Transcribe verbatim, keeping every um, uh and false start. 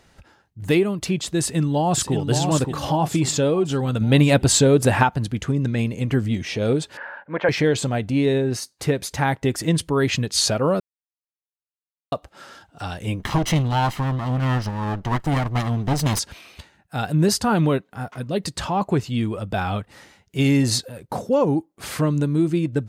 They don't teach this in law school. In this law is one school. of the coffee sodes or one of the mini episodes that happens between the main interview shows, in which I share some ideas, tips, tactics, inspiration, et cetera. Uh, in coaching law firm owners or directly out of my own business. Uh, and this time what I'd like to talk with you about is a quote from the movie The